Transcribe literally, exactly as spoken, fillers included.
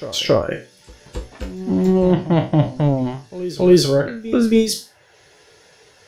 Let's try. Police work. Police bees.